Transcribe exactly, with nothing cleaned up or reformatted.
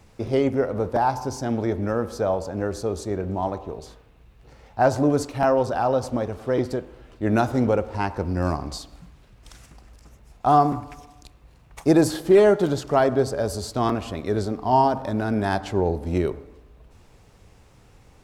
behavior of a vast assembly of nerve cells and their associated molecules. As Lewis Carroll's Alice might have phrased it, you're nothing but a pack of neurons. Um, it is fair to describe this as astonishing. It is an odd and unnatural view.